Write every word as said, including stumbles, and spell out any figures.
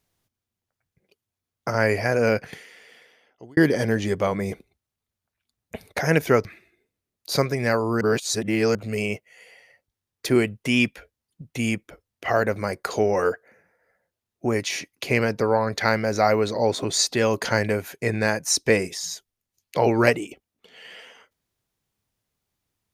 I had a a weird energy about me kind of throughout something that reversed me to a deep, deep part of my core, which came at the wrong time as I was also still kind of in that space already.